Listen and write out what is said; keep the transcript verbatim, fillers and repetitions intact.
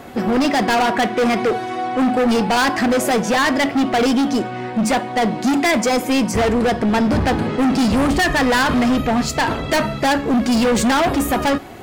होने का दावा करते हैं तो उनको ये बात हमेशा याद रखनी पड़ेगी कि जब तक गीता जैसे जरूरतमंदों तक उनकी योजना का लाभ नहीं पहुंचता, तब तक उनकी योजनाओं की सफलता